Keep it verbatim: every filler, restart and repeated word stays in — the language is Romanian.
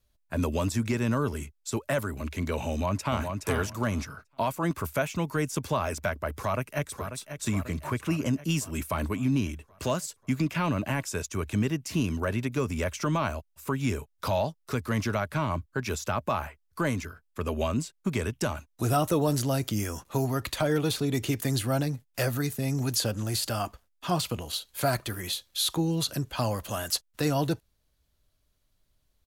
And the ones who get in early so everyone can go home on time. Home on time. There's Grainger, offering professional-grade supplies backed by product experts product so you can quickly and easily find what you need. Plus, you can count on access to a committed team ready to go the extra mile for you. Call, click Grainger dot com, or just stop by. Grainger, for the ones who get it done. Without the ones like you, who work tirelessly to keep things running, everything would suddenly stop. Hospitals, factories, schools, and power plants, they all depend